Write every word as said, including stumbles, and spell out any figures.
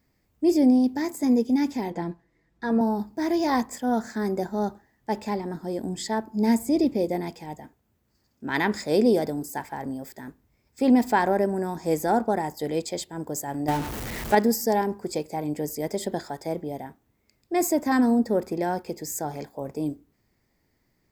میدونی بد زندگی نکردم، اما برای عطرها، خنده ها و کلمه های اون شب نظیری پیدا نکردم. منم خیلی یاد اون سفر میافتم. فیلم فرارمون رو هزار بار از جلوی چشمم گذروندم و دوست دارم کوچکترین جزئیاتش رو به خاطر بیارم. مثل طعم اون تورتیلا که تو ساحل خوردیم.